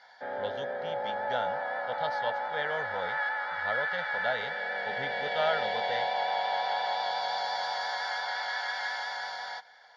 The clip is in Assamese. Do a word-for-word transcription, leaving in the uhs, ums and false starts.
প্ৰযুক্তি বিজ্ঞান তথা ছফ্টৱেৰৰ হৈ ভাৰতে সদায়ে অভিজ্ঞতাৰ লগতে